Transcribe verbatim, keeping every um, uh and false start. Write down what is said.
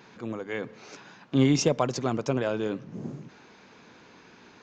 உங்களுக்கு நீங்கள் ஈஸியாக படிச்சுக்கலாம், பிரச்சனை கிடையாது.